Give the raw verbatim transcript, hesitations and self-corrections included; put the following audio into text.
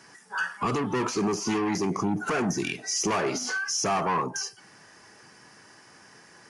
Other books in the series include Frenzy, Slice, Savant!